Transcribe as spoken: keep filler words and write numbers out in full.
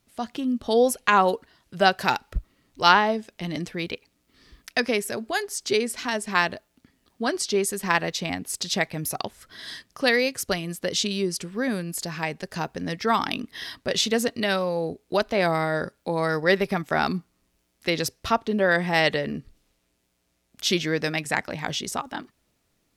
fucking pulls out the cup live and in three D. Okay, so once Jace has had once Jace has had a chance to check himself, Clary explains that she used runes to hide the cup in the drawing, but she doesn't know what they are or where they come from. They just popped into her head and she drew them exactly how she saw them.